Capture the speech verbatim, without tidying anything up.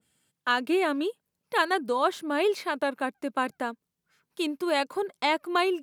আগে আমি টানা দশ মাইল সাঁতার কাটতে পারতাম, কিন্তু এখন এক মাইল